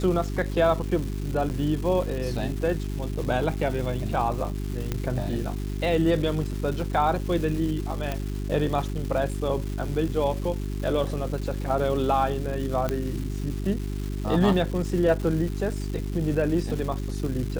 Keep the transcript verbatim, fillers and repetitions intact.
su una scacchiera proprio dal vivo e sì. vintage, molto bella, che aveva in casa, in cantina. Okay. E lì abbiamo iniziato a giocare, poi da lì a me è rimasto impresso, è un bel gioco, e allora sono andato a cercare online i vari siti. Uh-huh. E lui mi ha consigliato Lichess e quindi da lì sì. sono rimasto su Lichess.